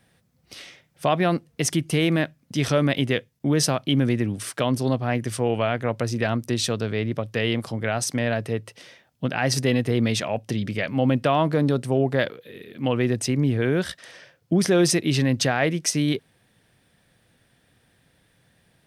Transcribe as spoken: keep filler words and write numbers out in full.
Fabian, es gibt Themen, die kommen in den U S A immer wieder auf, ganz unabhängig davon, wer gerade Präsident ist oder welche Partei im Kongress Mehrheit hat. Und eines von diesen Themen ist Abtreibungen. Momentan gehen ja die Wogen mal wieder ziemlich hoch. Auslöser war eine Entscheidung.